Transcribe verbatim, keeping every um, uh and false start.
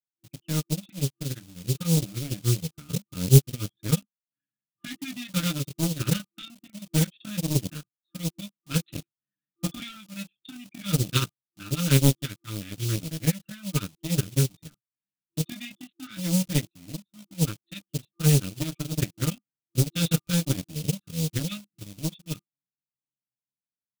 실제로 음식 요소들이 예상을 우리가 예상한 걸까요? 많이 들어주세요. 칼퇴지에 가려져서 혼자 다음 팀부터를 추천해봅니다. 서로 꼭 마치 도토리 여러분의 추천이 필요합니다. 나만 알고 있지 않다고 앨범의 노래를 사연과 함께 남겨주세요. 유튜브의 키스터라디오 홈페이지 선곡 맛집 게시판에 남겨주셔도 되고요. 문자샵 팔구일공, 백 원, 그리고 십 원.